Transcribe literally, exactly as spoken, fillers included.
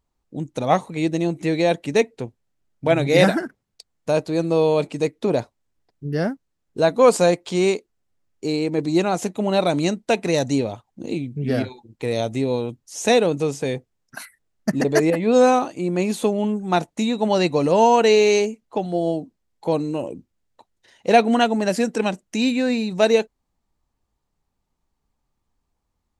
un trabajo que yo tenía un tío que era arquitecto. Bueno, que era, ¿Ya? estaba estudiando arquitectura. ¿Ya? La cosa es que eh, me pidieron hacer como una herramienta creativa. Y, y yo, ¿Ya? creativo cero, entonces le pedí ayuda y me hizo un martillo como de colores, como con... no, era como una combinación entre martillo y varias